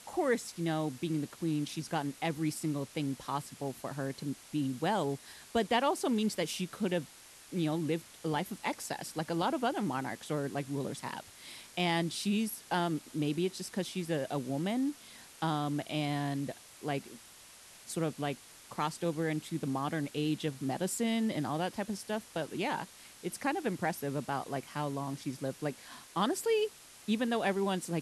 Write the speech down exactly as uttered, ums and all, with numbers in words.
course, you know, being the queen, she's gotten every single thing possible for her to be well. But that also means that she could have, you know, lived a life of excess, like a lot of other monarchs or like rulers have. And she's, um, maybe it's just because she's a, a woman, um, and like sort of like crossed over into the modern age of medicine and all that type of stuff. But yeah, it's kind of impressive about like how long she's lived. Like, honestly, even though everyone's like